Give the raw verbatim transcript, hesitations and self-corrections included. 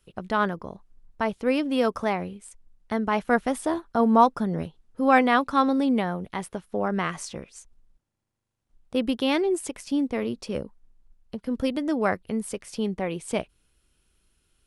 of Donegal, by three of the O'Clerys, and by Ferfisa O'Mulconry, who are now commonly known as the Four Masters. They began in sixteen thirty-two and completed the work in sixteen thirty-six.